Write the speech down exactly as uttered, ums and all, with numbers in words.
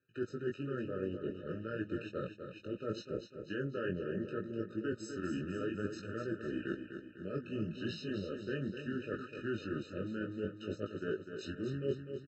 否決できないだろうと考えてきた人たちと現代の遠脚が区別する意味合いで作られている。マーキン自身はせんきゅうひゃくきゅうじゅうさんねんの著作で自分の